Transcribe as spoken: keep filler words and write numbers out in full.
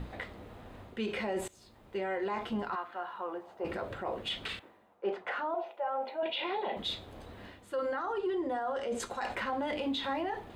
because they are lacking of a holistic approach. It comes down to a challenge. So now you know it's quite common in China.